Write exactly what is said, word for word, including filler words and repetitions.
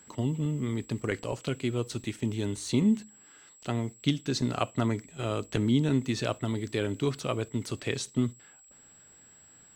Kunden mit dem Projektauftraggeber zu definieren sind. Dann gilt es in Abnahmeterminen, diese Abnahmekriterien durchzuarbeiten, zu testen.